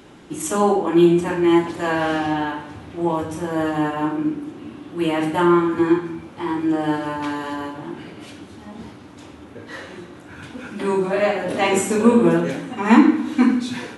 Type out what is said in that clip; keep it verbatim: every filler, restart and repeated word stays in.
We saw on internet uh, what uh, we have done, and uh, Google, uh, thanks to Google. Huh?